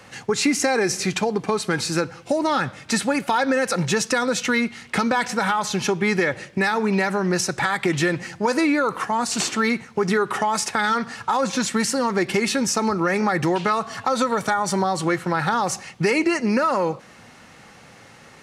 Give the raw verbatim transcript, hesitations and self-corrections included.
What she said is, she told the postman, she said, hold on, just wait five minutes, I'm just down the street, come back to the house and she'll be there. Now we never miss a package. And whether you're across the street, whether you're across town, I was just recently on vacation, someone rang my doorbell, I was over a thousand miles away from my house. They didn't know